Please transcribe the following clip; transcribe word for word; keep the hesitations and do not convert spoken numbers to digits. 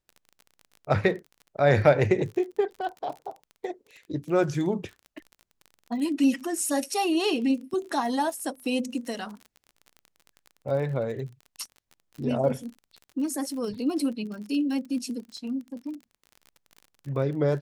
आए आए हाय। इतना झूठ। अरे बिल्कुल सच है, ये बिल्कुल काला सफेद की तरह। आए हाय बिल्कुल यार। सच। मैं सच बोलती हूँ, मैं झूठ नहीं बोलती, मैं इतनी अच्छी बच्ची हूँ, पता है। भाई मैं